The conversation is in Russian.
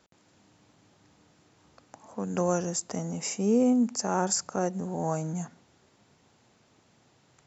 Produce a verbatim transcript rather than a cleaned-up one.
художественный фильм царская двойня